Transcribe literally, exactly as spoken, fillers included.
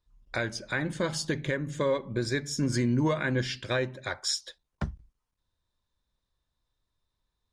Als einfachste Kämpfer besitzen sie nur eine Streitaxt.